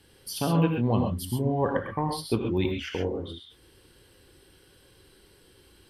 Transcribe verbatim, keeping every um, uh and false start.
sounded once more across the bleak shores.